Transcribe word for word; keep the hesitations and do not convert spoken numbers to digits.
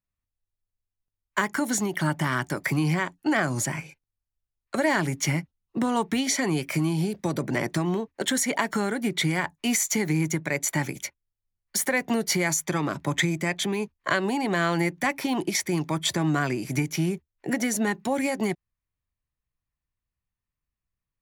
Ako vznikla táto kniha naozaj? V realite bolo písanie knihy podobné tomu, čo si ako rodičia iste viete predstaviť. Stretnutia s troma počítačmi a minimálne takým istým počtom malých detí, kde sme poriadne